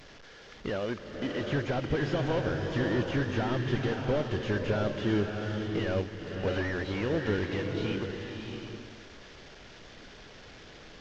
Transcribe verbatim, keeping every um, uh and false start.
You know, it's your job to put yourself over. It's your, it's your job to get booked. It's your job to, you know, whether you're healed or get healed.